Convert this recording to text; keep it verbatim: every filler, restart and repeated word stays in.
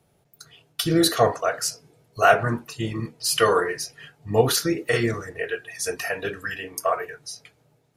Keeler's complex, labyrinthine stories mostly alienated his intended reading audience.